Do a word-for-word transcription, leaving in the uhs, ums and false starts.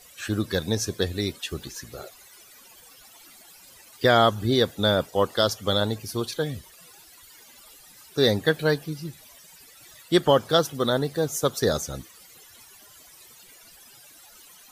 شروع کرنے سے پہلے ایک چھوٹی سی بات، کیا آپ بھی اپنا پوڈ کاسٹ بنانے کی سوچ رہے ہیں؟ تو اینکر ٹرائی کیجیے۔ یہ پوڈ کاسٹ بنانے کا سب سے آسان